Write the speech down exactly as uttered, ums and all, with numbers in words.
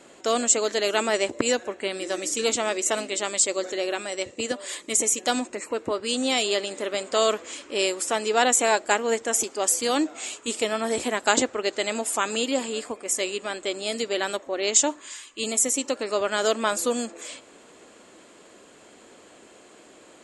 Todos nos llegó el telegrama de despido porque en mi domicilio ya me avisaron que ya me llegó el telegrama de despido. Necesitamos que el juez Poviña y el interventor eh, Usandi Vara se haga cargo de esta situación y que no nos dejen a calle porque tenemos familias e hijos que seguir manteniendo y velando por ellos. Y necesito que el gobernador Mansur